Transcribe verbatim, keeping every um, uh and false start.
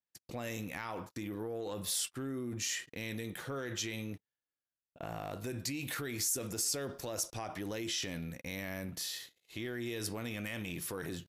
playing out the role of Scrooge and encouraging uh, the decrease of the surplus population. And here he is winning an Emmy for his